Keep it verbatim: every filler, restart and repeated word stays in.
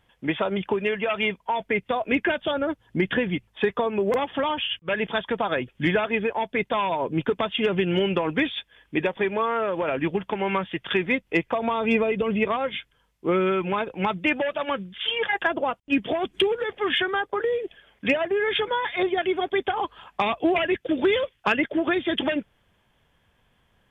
Mais ça m'y connaît, lui arrive en pétant, mais quatre cents, hein, mais très vite. C'est comme One Flash, ben, il est presque pareil. Lui, il est arrivé en pétant, mais que pas s'il y avait une monde dans le bus. Mais d'après moi, voilà, lui roule comme un main, c'est très vite. Et quand on arrive à aller dans le virage, euh, moi, moi, déborde à moi direct à droite. Il prend tout le chemin pour lui. Il allume le chemin et il arrive en pétant. Ah, ou aller courir, aller courir, c'est trouver une